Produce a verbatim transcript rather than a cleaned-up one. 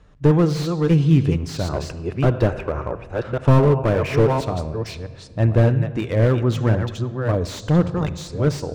There was a heaving sound, a death rattle, followed by a short silence, and then the air was rent by a startling whistle.